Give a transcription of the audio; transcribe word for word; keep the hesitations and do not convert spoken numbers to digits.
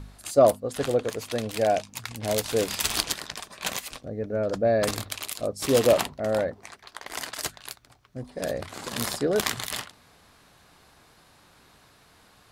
So, let's take a look at what this thing's got and how this is. I get it out of the bag. Oh, it's sealed up. Alright. Okay. Unseal it.